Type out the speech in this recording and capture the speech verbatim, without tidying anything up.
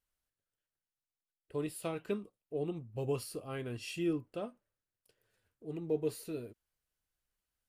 Tony Stark'ın onun babası aynen S H I E L D'da onun babası